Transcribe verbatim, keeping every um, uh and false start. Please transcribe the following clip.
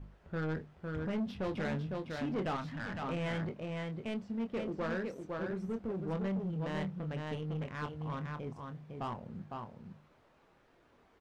her her twin children, children cheated on her, on and, her. and and to make it and worse, make it, worse it was with a woman he met from a gaming app on his, on his phone. phone.